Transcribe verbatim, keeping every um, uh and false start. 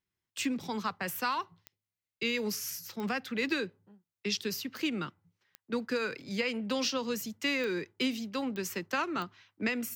tu me prendras pas ça et on s'en va tous les deux et je te supprime. Donc, il euh, y a une dangerosité euh, évidente de cet homme, même